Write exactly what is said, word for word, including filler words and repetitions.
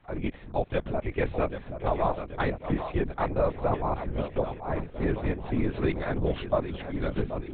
auf der Platte gestern, da war es ein bisschen anders, da war es nicht doch ein sehr, sehr zähes Ring, ein hochspannungsspieler.